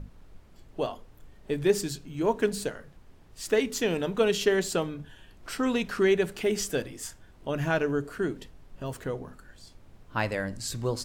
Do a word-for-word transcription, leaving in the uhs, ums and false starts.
Well, if this is your concern, stay tuned. I'm going to share some truly creative case studies on how to recruit healthcare workers. Hi there, this is Will